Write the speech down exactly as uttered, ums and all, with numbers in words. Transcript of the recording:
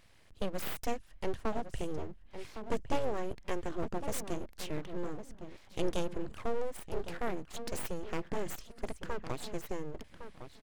He was stiff and full of pain, but daylight and the hope of escape cheered him up, and gave him coolness and courage to see how best he could accomplish his end.